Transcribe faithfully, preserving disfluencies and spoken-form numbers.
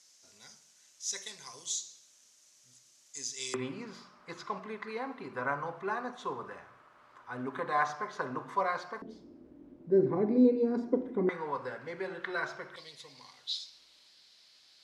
Second house is Aries. It's completely empty. There are no planets over there. I look at aspects. I look for aspects. There's hardly any aspect coming over there. Maybe a little aspect coming from Mars.